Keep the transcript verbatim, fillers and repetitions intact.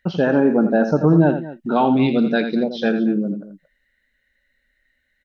तो शहर में ही बनता है, ऐसा थोड़ी ना गांव में ही बनता है, किला शहर में नहीं बनता।